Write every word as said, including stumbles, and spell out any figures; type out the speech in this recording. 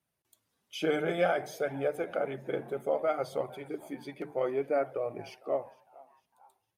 چهرهی اکثریت قریب به اتفاق اساتید فیزیک پایه در دانشگاه